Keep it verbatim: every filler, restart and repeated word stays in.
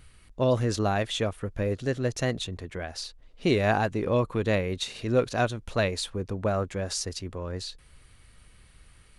All his life Joffre paid little attention to dress. Here, at the awkward age, he looked out of place with the well-dressed city boys.